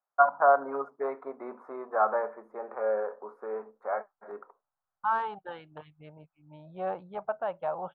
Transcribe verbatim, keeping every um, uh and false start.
था न्यूज़ पे कि डीप सी ज़्यादा एफिशिएंट है उससे चैट जी नहीं, नहीं, नहीं, नहीं, नहीं, नहीं, नहीं, ये ये पता है क्या उस